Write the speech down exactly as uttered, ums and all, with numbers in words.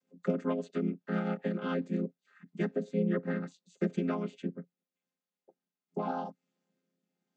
Coach Ralston uh, and I do get the senior pass. It's fifteen dollars cheaper. Wow.